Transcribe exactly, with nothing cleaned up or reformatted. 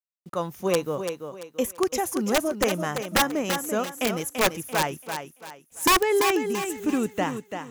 Con fuego. Con fuego. Escucha, Escucha su nuevo, su nuevo tema, tema, Dame eso, en Spotify. Spotify. Súbele y disfruta.